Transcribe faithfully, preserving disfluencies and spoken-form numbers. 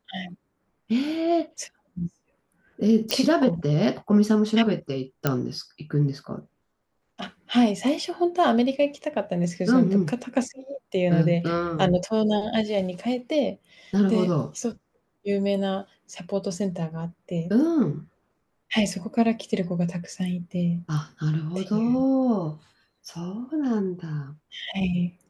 はい。ええ。そうですよ。え、調べ結構て、ここみさんも調べて行ったんです行くんですか？あ、はい、最初ほんとはアメリカ行きたかったんですけど、その物価うんうん。高すぎっていうので、うん、うん。あの、東南アジアに変えて、なるほで、ど。そ有名なサポートセンターがあってうん。はい、そこから来てる子がたくさんいてっあ、なるほていう。ど。そうなんだ。はい。